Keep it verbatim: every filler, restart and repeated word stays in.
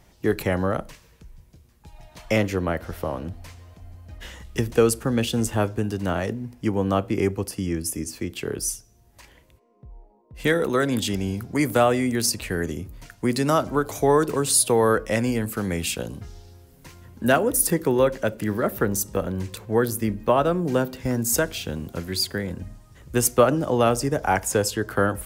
your camera, and your microphone. If those permissions have been denied, you will not be able to use these features. Here at Learning Genie, we value your security. We do not record or store any information. Now let's take a look at the reference button towards the bottom left-hand section of your screen. This button allows you to access your current